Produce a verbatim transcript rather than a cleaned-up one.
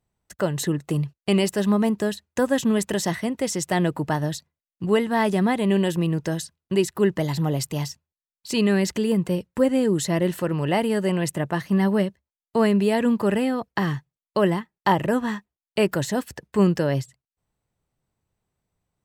Consulting. En estos momentos, todos nuestros agentes están ocupados. Vuelva a llamar en unos minutos. Disculpe las molestias. Si no es cliente, puede usar el formulario de nuestra página web o enviar un correo a hola arroba ecosoft punto es.